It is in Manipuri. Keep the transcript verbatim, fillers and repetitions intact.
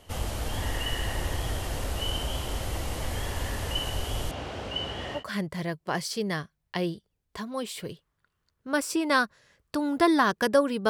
ꯑꯃꯨꯛ ꯍꯟꯊꯔꯛꯄ ꯑꯁꯤꯅ ꯑꯩ ꯊꯝꯃꯣꯏ ꯁꯣꯛꯏ, ꯃꯁꯤꯅ ꯇꯨꯡꯗ ꯂꯥꯛꯀꯗꯧꯔꯤꯕ